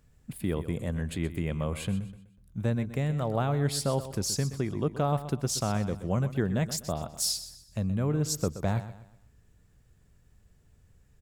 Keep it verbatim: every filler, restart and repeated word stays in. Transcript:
Feel the energy of the emotion. Then again allow yourself to simply look off to the side of one of your next thoughts and notice the back